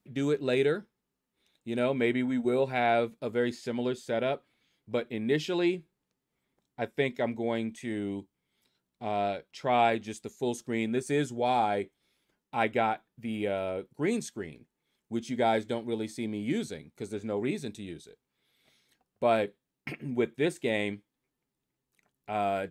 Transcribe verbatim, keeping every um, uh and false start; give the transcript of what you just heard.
do it later. You know, maybe we will have a very similar setup. But initially, I think I'm going to uh, try just the full screen. This is why I got the uh, green screen, which you guys don't really see me using because there's no reason to use it. But with this game, uh,